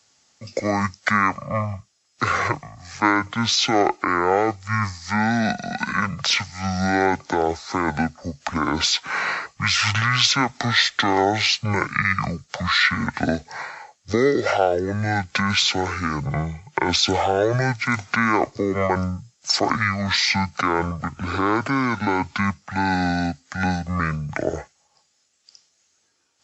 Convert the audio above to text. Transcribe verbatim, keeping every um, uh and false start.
igennem, hvad det så er, vi ved indtil videre, der er faldet på plads. Hvis vi lige ser på størrelsen af E U-budgettet, hvor havner det så henne? Altså havner det der, hvor man fra E U's side gerne vil have det, eller er det blevet, blevet mindre?